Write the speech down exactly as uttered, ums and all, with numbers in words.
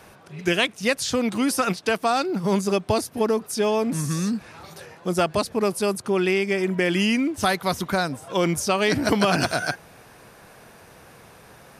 direkt jetzt schon Grüße an Stefan, unsere Postproduktions... Mhm. Unser Postproduktionskollege in Berlin. Zeig, was du kannst. Und sorry, nochmal...